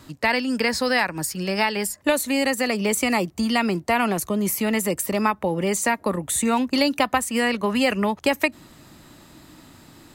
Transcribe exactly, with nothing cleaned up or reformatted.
evitar el ingreso de armas ilegales. Los líderes de la iglesia en Haití lamentaron las condiciones de extrema pobreza, corrupción y la incapacidad del gobierno que afectan